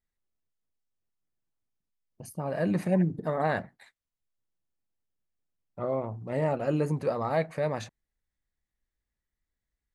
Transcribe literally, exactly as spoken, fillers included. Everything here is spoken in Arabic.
بس على الاقل فاهم تبقى معاك. اه، ما هي على الاقل لازم تبقى معاك، فاهم؟ عشان